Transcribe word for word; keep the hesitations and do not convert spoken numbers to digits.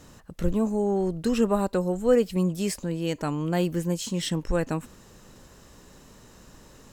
Про нього дуже багато говорять, він дійсно є там найвизначнішим поетом